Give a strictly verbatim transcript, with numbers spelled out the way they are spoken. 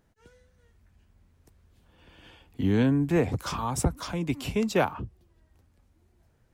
ゆんべ、傘買いでけじゃ。